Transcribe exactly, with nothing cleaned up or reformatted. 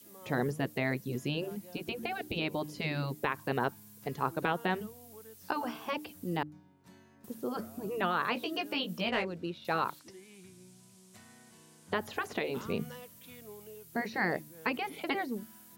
terms that they're using, do you think they would be able to back them up and talk about them? Oh, heck no. Absolutely not. I think if they did, I would be shocked. That's frustrating to me. For sure. I guess if there's